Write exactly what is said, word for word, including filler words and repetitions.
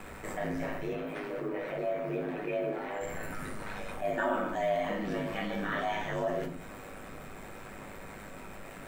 طبعا هنتكلم على هو